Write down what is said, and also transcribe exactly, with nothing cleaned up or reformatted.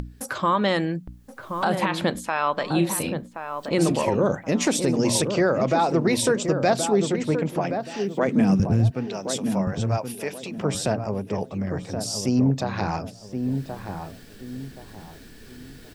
common, common attachment style that you've seen style that in the secure. world. Interestingly the secure. Interestingly about the research, secure. the best about research, research we can find right now that has been done right so far is about fifty percent of adult Americans seem to have seem to have